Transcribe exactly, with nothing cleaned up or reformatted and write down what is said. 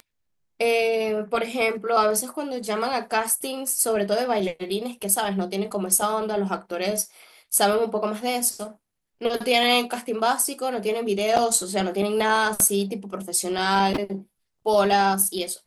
Eh, por ejemplo, a veces cuando llaman a castings, sobre todo de bailarines, que sabes, no tienen como esa onda, los actores saben un poco más de eso. No tienen casting básico, no tienen videos, o sea, no tienen nada así tipo profesional, polas y eso.